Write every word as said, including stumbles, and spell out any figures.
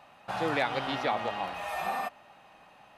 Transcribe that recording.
就是两个底角不好。